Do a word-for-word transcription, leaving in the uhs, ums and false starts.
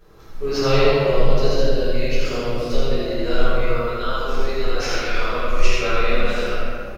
روزهای ملاقات زندانیایی که خوابافتم به دیدارم میآمدند خود می‌دانستم که خبر خوشی برایم ندارند.